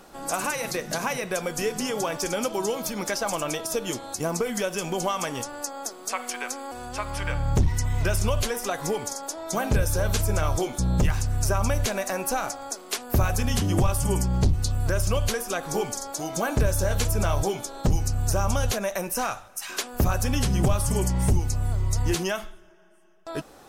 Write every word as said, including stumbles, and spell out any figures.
A higher de, a higher de, my baby, one channel, no room film Cashaman on it, Sebio, Yamba, you are the Bohamani. Talk to them, talk to them. There's no place like home when there's everything at home. Yeah, Jamaican enter. Fadini, you are swim. There's no place like home when there's everything at home. Jamaican enter. Fadini, you are swim. Yeah,